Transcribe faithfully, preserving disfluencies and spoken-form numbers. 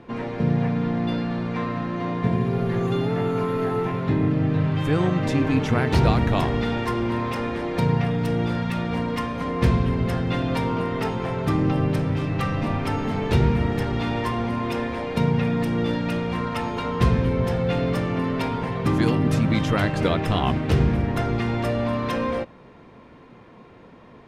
film t v tracks dot com. film t v tracks dot com.